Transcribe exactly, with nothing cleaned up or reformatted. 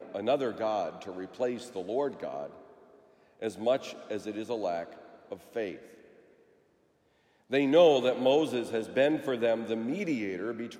another God to replace the Lord God, as much as it is a lack of faith. They know that Moses has been for them the mediator between